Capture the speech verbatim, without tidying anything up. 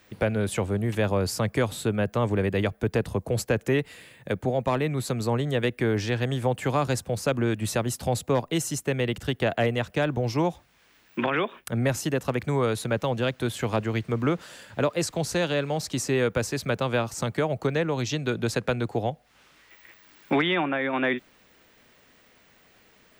Panne survenue vers cinq heures ce matin, vous l'avez d'ailleurs peut-être constaté. Pour en parler, nous sommes en ligne avec Jérémy Ventura, responsable du service transport et système électrique à Enercal. Bonjour. Bonjour. Merci d'être avec nous ce matin en direct sur Radio Rythme Bleu. Alors, est-ce qu'on sait réellement ce qui s'est passé ce matin vers cinq heures ? On connaît l'origine de, de cette panne de courant ? Oui, on a eu... On a eu...